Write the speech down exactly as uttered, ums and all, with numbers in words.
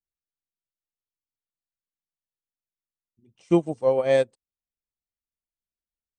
بتشوفه في أوقات.